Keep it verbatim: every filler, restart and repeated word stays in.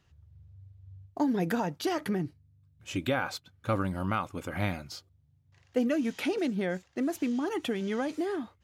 Oh my God, Jackman! She gasped, covering her mouth with her hands. They know you came in here. They must be monitoring you right now.